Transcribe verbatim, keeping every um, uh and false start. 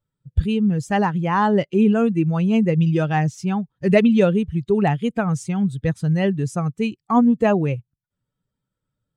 prime salariale est l'un des moyens d'amélioration, d'améliorer plutôt la rétention du personnel de santé en Outaouais.